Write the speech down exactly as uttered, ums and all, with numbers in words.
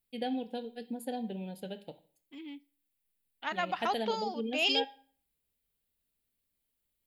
ده مرتبط مثلا بالمناسبات فقط. مهم. انا يعني حتى لما باجي بحطه ديلي. نازله.